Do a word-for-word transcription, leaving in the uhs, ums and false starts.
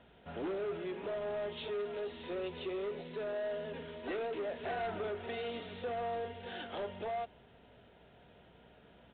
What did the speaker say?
Will you march in the sinking sand? Will you ever be sun upon